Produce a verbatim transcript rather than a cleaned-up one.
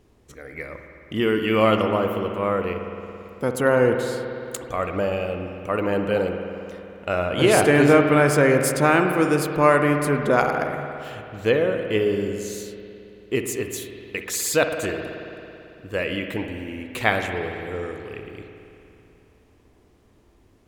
It's gotta go. You you are the life of the party. That's right. Party man. Party man Benning. Uh, I yeah, stand up and I say, it's time for this party to die. There is... It's it's accepted that you can be casually early.